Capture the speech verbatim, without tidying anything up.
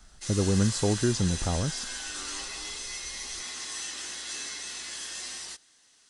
are the women soldiers in the palace.